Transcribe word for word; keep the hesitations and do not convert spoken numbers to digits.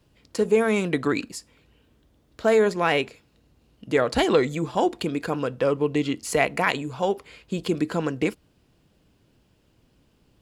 to varying degrees. Players like Darrell Taylor, you hope can become a double-digit sack guy. You hope he can become a different